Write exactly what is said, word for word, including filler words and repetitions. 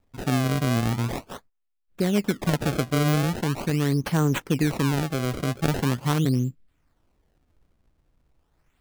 Delicate touches of luminous and shimmering tones produce a marvelous impression of harmony.